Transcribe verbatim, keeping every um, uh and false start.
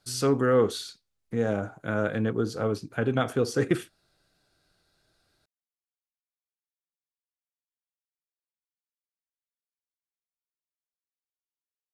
So gross. Yeah, uh, and it was I was I did not feel safe.